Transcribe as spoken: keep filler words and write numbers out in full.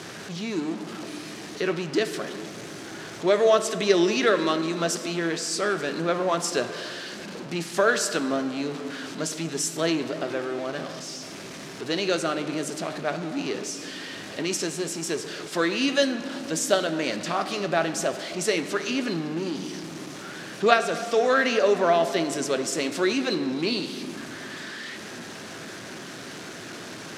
you, it'll be different. Whoever wants to be a leader among you must be your servant. And whoever wants to be first among you must be the slave of everyone else. But then he goes on, he begins to talk about who he is. And he says this, he says, for even the Son of Man, talking about himself, he's saying, for even me, who has authority over all things is what he's saying. For even me,